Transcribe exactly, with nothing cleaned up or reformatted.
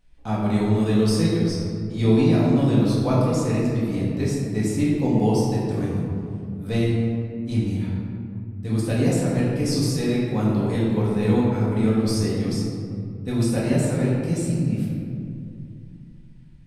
Abrió uno de los sellos, y oí a uno de los cuatro seres vivientes decir con voz de trueno: ven y mira. ¿Te gustaría saber qué sucede cuando el Cordero abrió los sellos? ¿Te gustaría saber qué significa?